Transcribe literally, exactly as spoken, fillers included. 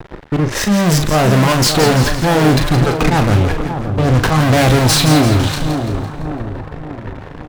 Seized by the monster and carried to the cabin, where the combat ensued.